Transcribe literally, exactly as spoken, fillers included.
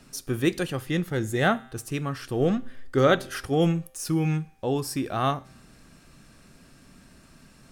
Es bewegt euch auf jeden Fall sehr, das Thema Strom. Gehört Strom zum O C R